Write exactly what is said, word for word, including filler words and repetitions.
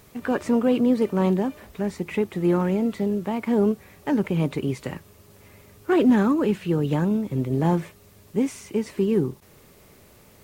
I've got some great music lined up, plus a trip to the Orient and back home, and look ahead to Easter. Right now, if you're young and in love, this is for you.